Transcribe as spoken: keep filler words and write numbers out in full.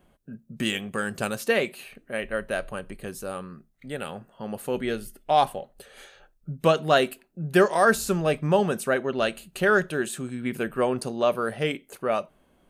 being burnt on a stake, right? Or at that point, because, um, you know, homophobia is awful. But, like, there are some, like, moments, right, where, like, characters who you've either grown to love or hate throughout